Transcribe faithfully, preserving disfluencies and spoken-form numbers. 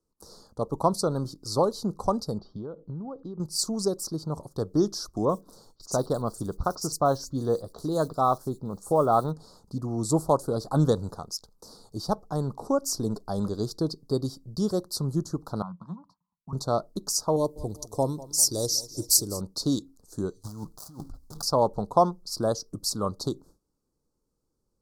Dort bekommst du dann nämlich solchen Content hier nur eben zusätzlich noch auf der Bildspur. Ich zeige ja immer viele Praxisbeispiele, Erklärgrafiken und Vorlagen, die du sofort für euch anwenden kannst. Ich habe einen Kurzlink eingerichtet, der dich direkt zum YouTube-Kanal bringt, unter xhauer punkt com slash yt für YouTube. xhauer punkt com slash yt.